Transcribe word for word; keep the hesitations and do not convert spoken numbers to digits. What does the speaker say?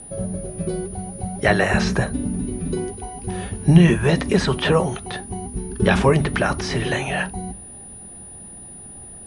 Jag läste. Nuet är så trångt. Jag får inte plats i det längre.